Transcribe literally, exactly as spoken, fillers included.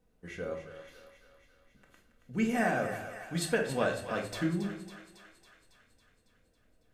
show. We have, we spent what, like two,